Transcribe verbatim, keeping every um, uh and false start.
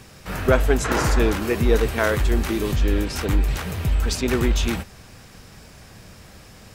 References to Lydia, the character in Beetlejuice, and Christina Ricci.